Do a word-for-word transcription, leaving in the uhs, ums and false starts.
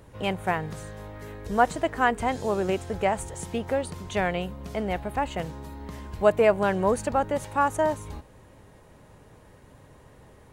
and friends. Much of the content will relate to the guest speaker's journey in their profession. What they have learned most about this process?